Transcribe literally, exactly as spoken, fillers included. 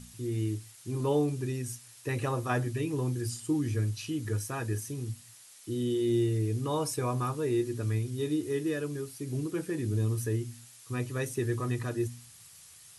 Que em Londres tem aquela vibe bem Londres suja, antiga, sabe, assim? E, nossa, eu amava ele também. E ele, ele era o meu segundo preferido, né? Eu não sei como é que vai ser, ver com a minha cabeça.